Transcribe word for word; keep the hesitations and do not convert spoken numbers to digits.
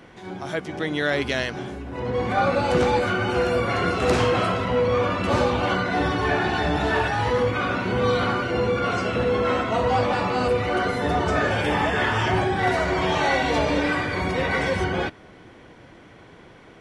I hope you bring your A game.